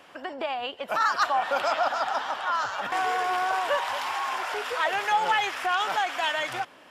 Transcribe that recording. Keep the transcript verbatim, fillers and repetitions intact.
The day it's possible. I don't know why it sounds like that. I just...